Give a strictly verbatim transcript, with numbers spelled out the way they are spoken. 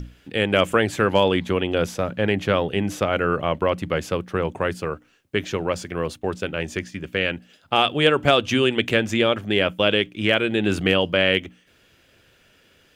And uh, Frank Seravalli joining us, uh, N H L Insider, uh, brought to you by South Trail Chrysler. Big Show, Russick and Rose, Sportsnet nine sixty, The Fan. Uh, we had our pal Julian McKenzie on from The Athletic. He had it in his mailbag.